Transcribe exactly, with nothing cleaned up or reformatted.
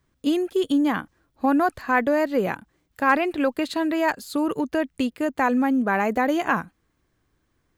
ᱤᱧ ᱠᱤ ᱤᱧᱟᱜ ᱦᱚᱱᱚᱛ ᱦᱟᱨᱰᱣᱭᱟᱨ ᱨᱮᱭᱟᱜ ᱠᱟᱨᱮᱱᱴ ᱞᱳᱠᱮᱥᱚᱱ ᱨᱮᱭᱟᱜ ᱥᱩᱨ ᱩᱛᱟᱹᱨ ᱴᱤᱠᱟᱹ ᱛᱟᱞᱢᱟᱧ ᱵᱟᱰᱟᱭ ᱫᱟᱲᱤᱭᱟᱜᱼᱟ ?